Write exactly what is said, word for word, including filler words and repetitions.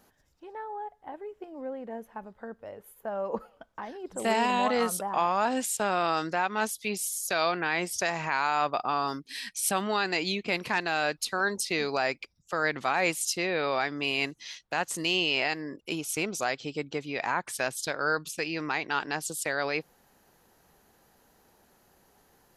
you know what? Everything really does have a purpose. So I need to lean That more on is that. awesome. That must be so nice to have um someone that you can kind of turn to like for advice too. I mean, that's neat. And he seems like he could give you access to herbs that you might not necessarily